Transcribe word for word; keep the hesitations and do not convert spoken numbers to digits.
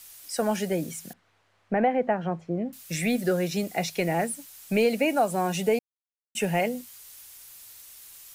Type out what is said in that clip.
sur mon judaïsme. Ma mère est argentine, juive d'origine ashkénaze, mais élevée dans un judaïsme culturel